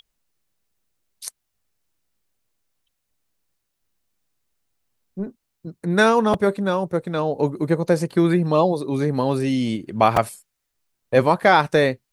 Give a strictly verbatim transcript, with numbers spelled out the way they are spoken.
N- Não, não, pior que não, pior que não. O, o que acontece é que os irmãos, os irmãos e barra. É uma carta, é.